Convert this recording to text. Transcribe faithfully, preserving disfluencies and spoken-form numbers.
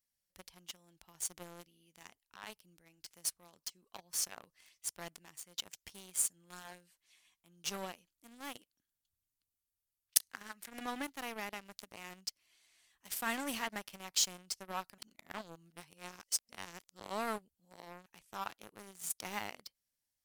potential and possibility that I can bring to this world to also spread the message of peace and love and joy and light. Um, from the moment that I read I'm with the band, I finally had my connection to the rock and roll. I thought it was dead.